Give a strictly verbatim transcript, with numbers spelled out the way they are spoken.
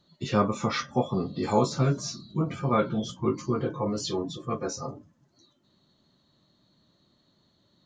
Ich habe versprochen, die Haushalts- und Verwaltungskultur der Kommission zu verbessern.